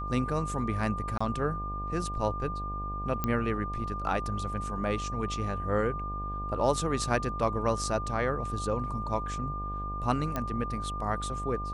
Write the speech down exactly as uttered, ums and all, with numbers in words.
Lincoln from behind the counter, his pulpit, not merely repeated items of information which he had heard, but also recited doggerel satire of his own concoction, punning and emitting sparks of wit.